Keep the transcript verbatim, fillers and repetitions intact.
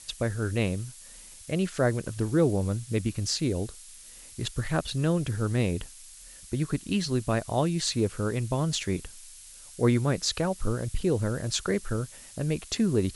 by her name, any fragment of the real woman may be concealed, is perhaps known to her maid, but you could easily buy all you see of her in Bond Street. Or you might scalp her and peel her and scrape her and make two Lady